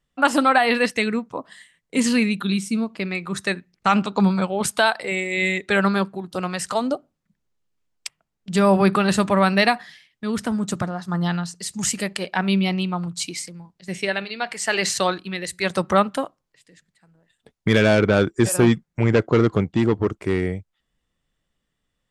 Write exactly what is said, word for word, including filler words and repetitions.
La banda sonora es de este grupo. Es ridiculísimo que me guste tanto como me gusta, eh, pero no me oculto, no me escondo. Yo voy con eso por bandera. Me gusta mucho para las mañanas. Es música que a mí me anima muchísimo. Es decir, a la mínima que sale sol y me despierto pronto, estoy escuchando eso. Mira, la verdad, Pero, estoy muy de acuerdo contigo porque